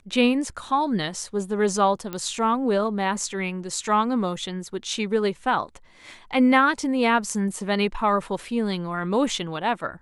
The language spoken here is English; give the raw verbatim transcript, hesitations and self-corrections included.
Jane's calmness was the result of a strong will mastering the strong emotions which she really felt, and not in the absence of any powerful feeling or emotion whatever.